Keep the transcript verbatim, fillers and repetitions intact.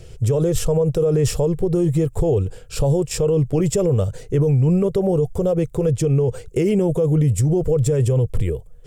জলের সমান্তরালে স্বল্প দৈর্ঘ্যের খোল, সহজ সরল পরিচালনা এবং ন্যূনতম রক্ষণাবেক্ষণের জন্য এই নৌকাগুলি যুব পর্যায়ে জনপ্রিয়।